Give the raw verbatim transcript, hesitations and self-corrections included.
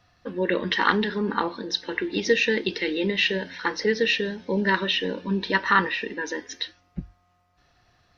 wurde unter anderem auch ins Portugiesische, Italienische, Französische, Ungarische und Japanische übersetzt.